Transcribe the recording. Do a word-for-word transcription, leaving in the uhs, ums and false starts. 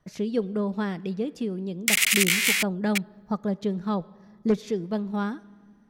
sử dụng đồ họa để giới thiệu những đặc điểm của cộng đồng hoặc là trường học, lịch sử văn hóa.